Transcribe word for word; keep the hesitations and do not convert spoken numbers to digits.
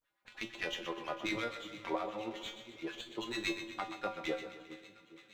Fitxes normatives, plànols i estudi d'impacte ambiental.